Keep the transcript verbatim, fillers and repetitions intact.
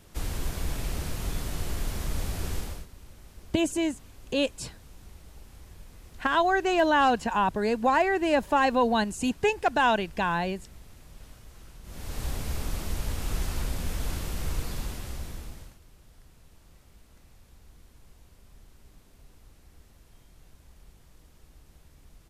This is it. How are they allowed to operate? Why are they a five oh one c? Think about it, guys.